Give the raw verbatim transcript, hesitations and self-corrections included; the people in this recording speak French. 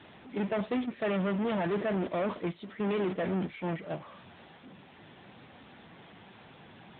Il pensait qu'il fallait revenir à l'étalon or et supprimer l'étalon de change or.